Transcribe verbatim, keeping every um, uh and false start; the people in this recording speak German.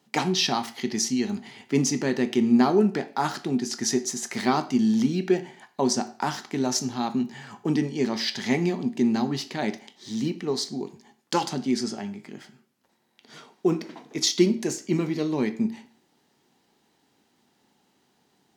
ganz scharf kritisieren, wenn sie bei der genauen Beachtung des Gesetzes gerade die Liebe außer Acht gelassen haben und in ihrer Strenge und Genauigkeit lieblos wurden. Dort hat Jesus eingegriffen. Und jetzt stinkt das immer wieder Leuten,